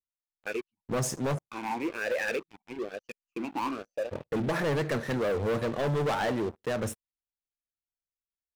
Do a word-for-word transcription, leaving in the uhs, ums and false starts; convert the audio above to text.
مصر مصر عريق عريق عريق ايوه سمعت عنها الصراحه. البحر هناك كان حلو قوي، هو كان اه موجه عالي وبتاع، بس